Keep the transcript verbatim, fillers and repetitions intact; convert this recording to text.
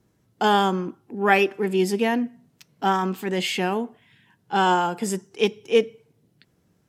um, write reviews again um, for this show because uh, it, it, it